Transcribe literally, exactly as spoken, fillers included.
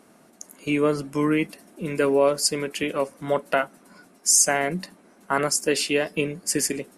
He was buried in the war cemetery of Motta, Saint Anastasia in Sicily.